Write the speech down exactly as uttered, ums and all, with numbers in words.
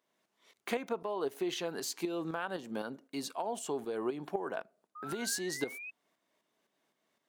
Capable, efficient, skilled management is also very important. This is the